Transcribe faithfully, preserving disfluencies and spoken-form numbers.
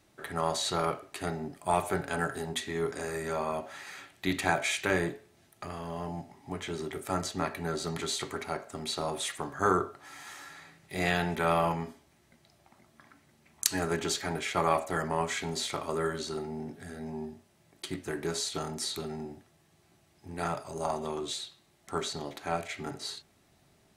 can also can often enter into a uh, detached state, um, which is a defense mechanism just to protect themselves from hurt. And um, you know, they just kind of shut off their emotions to others and, and keep their distance and not allow those personal attachments